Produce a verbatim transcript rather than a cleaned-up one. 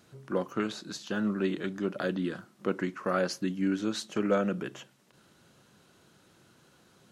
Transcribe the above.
Blockers is generally a good idea, but requires the users to learn a bit.